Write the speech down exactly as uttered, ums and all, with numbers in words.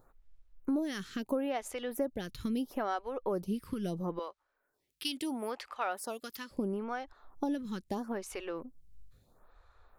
মই আশা কৰি আছিলো যে প্ৰাথমিক সেৱাবোৰ অধিক সুলভ হ'ব, কিন্তু মুঠ খৰচৰ কথা শুনি মই অলপ হতাশ হৈছিলোঁ।